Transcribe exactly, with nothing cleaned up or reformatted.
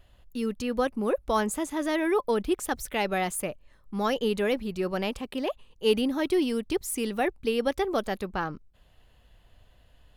ইউটিউবত মোৰ পঞ্চাছ হাজাৰৰো অধিক ছাবস্ক্ৰাইবাৰ আছে। মই এইদৰে ভিডিঅ' বনাই থাকিলে এদিন হয়তো ইউটিউব ছিলভাৰ প্লে' বাটন বঁটাটো পাম।